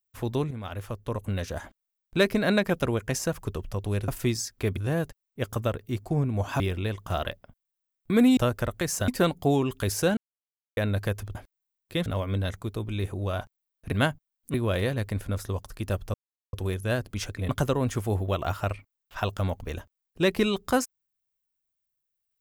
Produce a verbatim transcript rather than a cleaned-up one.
فضول لمعرفة طرق النجاح. لكن أن كثر قصة في كتب تطوير تحفيز كبذات يقدر يكون محير للقارئ. من تذكر قصة تنقول قصة لأن كتب كيف نوع من الكتب اللي هو ما رواية لكن في نفس الوقت كتاب تطوير ذات بشكل نقدر نشوفه هو الآخر في حلقة مقبلة. لكن القصد